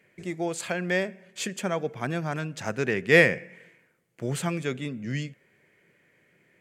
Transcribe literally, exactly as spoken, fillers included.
이고 삶에 실천하고 반영하는 자들에게 보상적인 유익